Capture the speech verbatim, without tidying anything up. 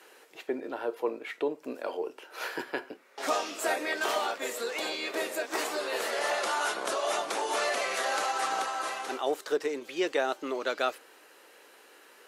Ich bin innerhalb von Stunden erholt. Komm, zeig mir noch ein bisschen, ich will's ein bisschen in An Auftritte in Biergärten oder gar